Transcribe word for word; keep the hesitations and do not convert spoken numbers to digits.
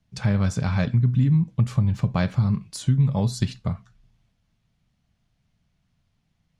teilweise erhalten geblieben und von den vorbeifahrenden Zügen aus sichtbar.